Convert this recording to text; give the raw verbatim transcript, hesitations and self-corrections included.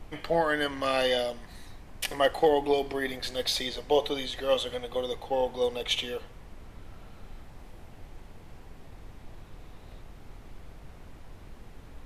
important in my um, in my Coral Glow breedings next season. Both of these girls are going to go to the Coral Glow next year.